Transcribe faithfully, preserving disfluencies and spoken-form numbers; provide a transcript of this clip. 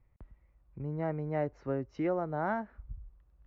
меня менять свое тело на